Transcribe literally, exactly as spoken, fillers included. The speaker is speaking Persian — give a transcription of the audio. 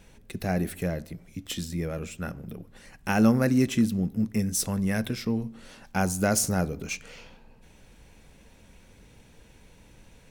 که تعریف کردیم، هیچ چیزیه براش نمونده بود. الان ولی یه چیز موند، اون انسانیتش رو از دست ندادش.